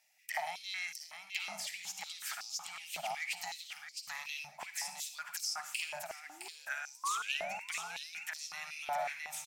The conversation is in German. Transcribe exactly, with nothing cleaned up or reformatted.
Eine ganz wichtige Frage. Ich möchte, ich möchte einen kurzen Vortrag äh, zu Ende bringen mit einem